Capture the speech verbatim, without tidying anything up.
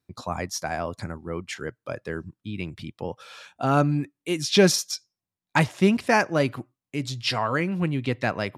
and Clyde style kind of road trip, but they're eating people. Um, it's just, I think that like, it's jarring when you get that like